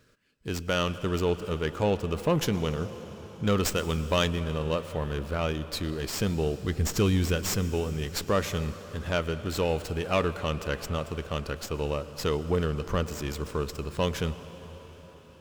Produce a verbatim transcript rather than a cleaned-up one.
is bound the result of a call to the function winner. Notice that when binding in a let form a value to a symbol, we can still use that symbol in the expression and have it resolve to the outer context, not to the context of the let. So winner in the parentheses refers to the function.